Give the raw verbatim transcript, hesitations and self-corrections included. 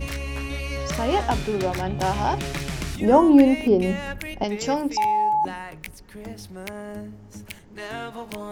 Syed Abdul Rahman Taha, Leong Yun Pin, and Chong